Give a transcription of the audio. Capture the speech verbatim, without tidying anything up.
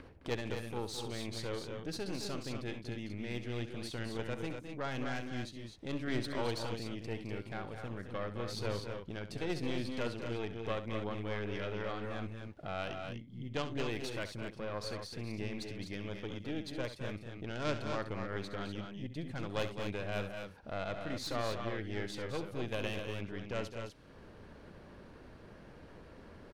get into full swing. So this isn't something to, to be majorly concerned with. I think Ryan Matthews' injury is always something you take into account with him regardless. So, you know, today's news doesn't really bug me one way or the other on him. Uh, you, you don't really expect him to play all sixteen games to begin with, but you do expect him, you know, now that DeMarco Murray's gone, you, you do kind of like him to have uh, a pretty solid year here. So hopefully that ankle injury does